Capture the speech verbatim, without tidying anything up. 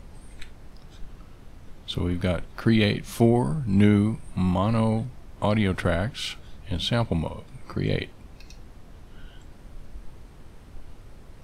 So we've got create four new mono audio tracks in sample mode. Create.